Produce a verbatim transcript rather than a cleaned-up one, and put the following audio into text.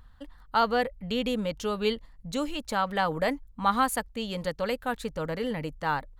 அவர் DD மெட்ரோவில் Juhi சாவ்லாவுடன் மகாசக்தி என்ற தொலைக்காட்சி தொடரில் நடித்தார்.